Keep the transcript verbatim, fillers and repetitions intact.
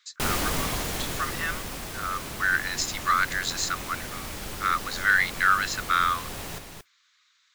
uh, removed from him, um, whereas Steve Rogers is someone who uh, was very nervous about